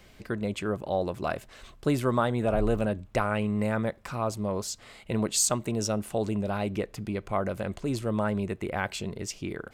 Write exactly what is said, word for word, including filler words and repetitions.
sacred nature of all of life. Please remind me that I live in a dynamic cosmos in which something is unfolding that I get to be a part of. And please remind me that the action is here.